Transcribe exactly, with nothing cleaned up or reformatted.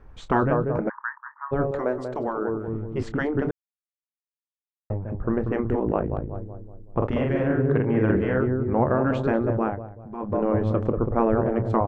started, and the great grandmother commenced to word. He screamed to the and permit him to alight. But the aviator could neither hear nor understand the black above the noise of the propeller and exhaust.